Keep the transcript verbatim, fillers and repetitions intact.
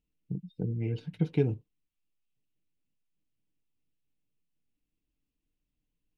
بس هي الفكرة في كده.